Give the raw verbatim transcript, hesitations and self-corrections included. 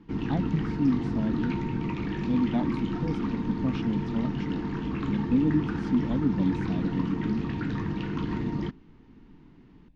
I conceive Cyber going back to the cause of the professional intellectual, the ability to see everybody's side of everything.